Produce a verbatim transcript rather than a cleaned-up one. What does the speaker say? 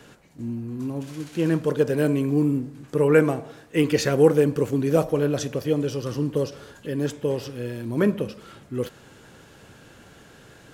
no tienen por qué tener ningún problema en que se aborde en profundidad cuál es la situación de esos asuntos en estos eh, momentos. Los